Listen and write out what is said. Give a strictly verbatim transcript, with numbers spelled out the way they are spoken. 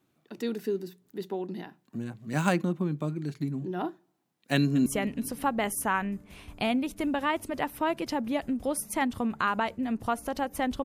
Og det er jo det fede ved, ved sporten her. Ja, jeg har ikke noget på min bucketlist lige nu. Nå? Patienten zu verbessern. Ähnlich dem bereits mit Erfolg etablierten Brustzentrum arbeiten im Prostatazentrum